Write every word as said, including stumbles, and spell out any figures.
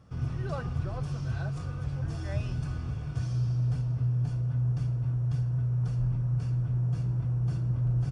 You like got some acid or something? Great.